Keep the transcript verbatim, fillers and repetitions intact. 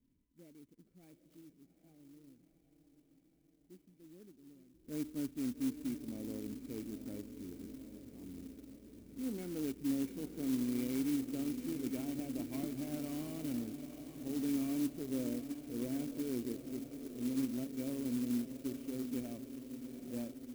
that is in Christ Jesus our Lord. This is the word of the Lord. Grace, mercy, and peace be from our Lord and Savior Christ Jesus. Amen. You remember the commercial from the eighties, don't you? The guy had the hard hat on and was holding on to the, the rafter as it just, and then he'd let go, and then it just shows you how that